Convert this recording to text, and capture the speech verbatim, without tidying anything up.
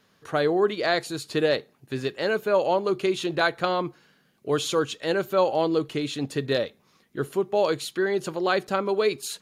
priority access today. Visit N F L on location dot com or search N F L On Location today. Your football experience of a lifetime awaits.